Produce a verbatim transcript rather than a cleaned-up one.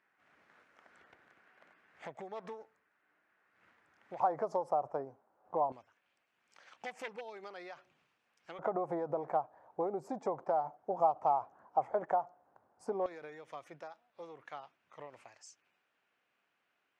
xukuumaddu waxay ka soo saartay go'aamada qof walba oo imanaya ama ka dhoofaya dalka waa inuu si joogto ah u qaataa afxirka si loo yareeyo faafida cudurka coronavirus